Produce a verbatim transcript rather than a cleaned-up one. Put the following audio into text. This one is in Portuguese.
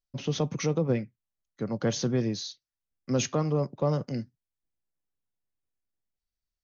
pessoa só porque joga bem, que eu não quero saber disso. Mas quando, quando, hum,